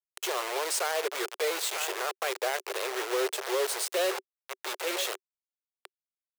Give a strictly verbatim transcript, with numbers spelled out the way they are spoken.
On one side of your face, you should not fight back with angry words or blows. Instead, be patient.